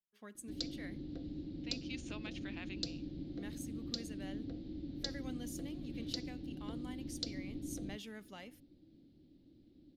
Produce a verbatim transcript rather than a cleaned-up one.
reports in the future. Thank you so much for having me. Merci beaucoup, Isabelle. For everyone listening, you can check out the online experience, Measure of Life,